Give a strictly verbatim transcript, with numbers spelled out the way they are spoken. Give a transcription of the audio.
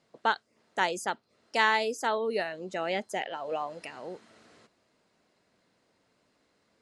北第十街收養咗一隻流浪狗